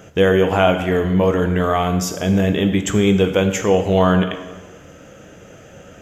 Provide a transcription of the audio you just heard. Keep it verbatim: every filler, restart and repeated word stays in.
There you'll have your motor neurons, and then in between the ventral horn